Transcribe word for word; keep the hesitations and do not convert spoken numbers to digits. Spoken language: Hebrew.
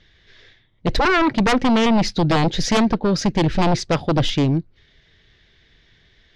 אתמול קיבלתי מייל מסטודנט שסיים את הקורס איתי לפני מספר חודשים,